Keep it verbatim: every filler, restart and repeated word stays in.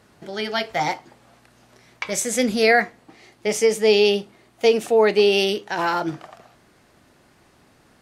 Like that. This is in here. This is the thing for the um,